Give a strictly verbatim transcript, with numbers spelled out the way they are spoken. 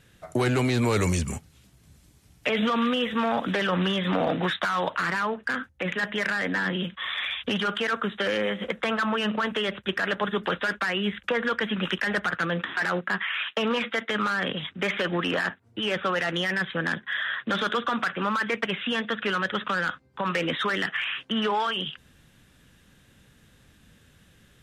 ¿O es lo mismo de lo mismo? Es lo mismo de lo mismo, Gustavo. Arauca es la tierra de nadie. Y yo quiero que ustedes tengan muy en cuenta y explicarle, por supuesto, al país qué es lo que significa el departamento de Arauca en este tema de, de seguridad y de soberanía nacional. Nosotros compartimos más de trescientos kilómetros con, la, con Venezuela y hoy